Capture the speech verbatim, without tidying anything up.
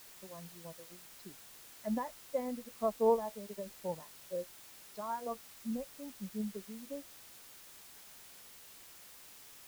the ones you want to read to. And that's standard across all our database formats. The dialogue connecting can bring the readers